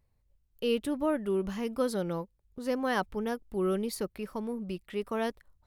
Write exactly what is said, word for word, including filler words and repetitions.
এইটো বৰ দুৰ্ভাগ্যজনক যে মই আপোনাক পুৰণি চকীসমূহ বিক্ৰী কৰাত